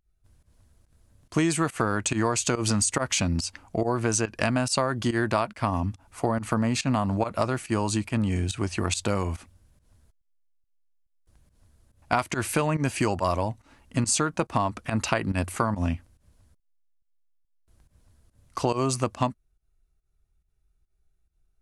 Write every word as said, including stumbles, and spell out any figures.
Please refer to your stove's instructions or visit m s r gear dot com for information on what other fuels you can use with your stove. After filling the fuel bottle, insert the pump and tighten it firmly. Close the pump